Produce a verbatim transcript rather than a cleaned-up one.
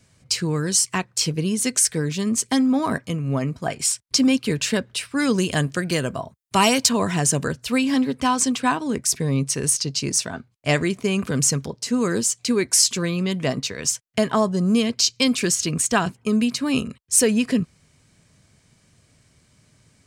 Tours, activities, excursions, and more in one place to make your trip truly unforgettable. Viator has over three hundred thousand travel experiences to choose from. Everything from simple tours to extreme adventures and all the niche, interesting stuff in between. So you can